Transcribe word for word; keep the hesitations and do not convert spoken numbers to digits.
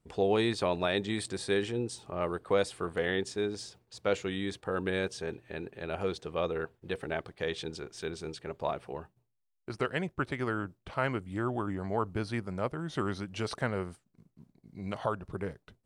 employees on land use decisions, uh, requests for variances, special use permits, and, and, and a host of other different applications that citizens can apply for. Is there any particular time of year where you're more busy than others, or is it just kind of hard to predict?